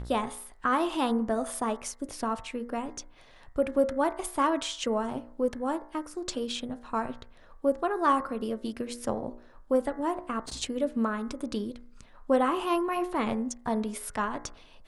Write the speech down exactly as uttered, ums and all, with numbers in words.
Yes, I hang Bill Sikes with soft regret, but with what a savage joy, with what exultation of heart, with what alacrity of eager soul, with what aptitude of mind to the deed, would I hang my friend, Undy Scott,